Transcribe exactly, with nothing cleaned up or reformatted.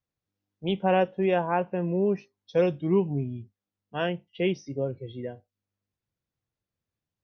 میپرد توی حرف موش. چرا دروغ میگی؟ من کی سیگار کشیدم؟